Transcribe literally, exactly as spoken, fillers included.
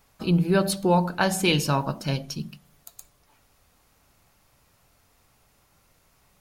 in Würzburg als Seelsorger tätig.